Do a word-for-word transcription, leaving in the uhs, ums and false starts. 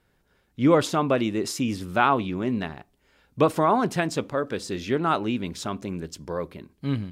You are somebody that sees value in that. But for all intents and purposes, you're not leaving something that's broken. Mm-hmm.